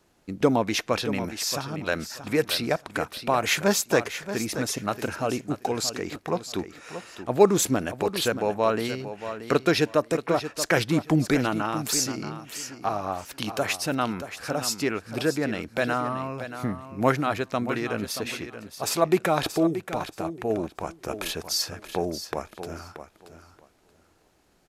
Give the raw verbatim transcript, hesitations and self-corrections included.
Doma vyškvařeným sádlem, dvě, tři jabka, pár švestek, který jsme si natrhali u kolských plotů. A vodu jsme nepotřebovali, protože ta tekla z každý pumpy na návsi a v té tašce nám chrastil dřevěný penál. Hm, možná, že tam byl jeden sešit. A slabikář poupata, poupata, přece poupata.